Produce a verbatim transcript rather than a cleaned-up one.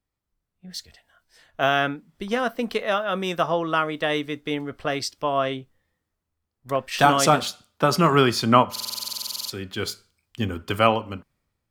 He was good in that. Um, but yeah, I think it. I mean, the whole Larry David being replaced by Rob Schneider. That's, that's not really synopsis. Just, you know, development.